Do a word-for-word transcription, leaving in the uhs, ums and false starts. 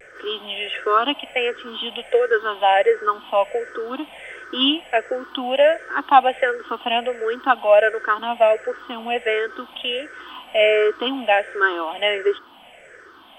Crise em Juiz de Fora, que tem atingido todas as áreas, não só a cultura, e a cultura acaba sendo sofrendo muito agora no Carnaval por ser um evento que é, tem um gasto maior, né?